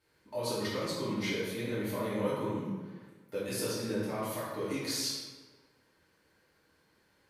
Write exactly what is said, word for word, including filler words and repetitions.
Außer Bestandskunden schälen, nämlich vor allem Neukunden, dann ist das in der Tat Faktor X.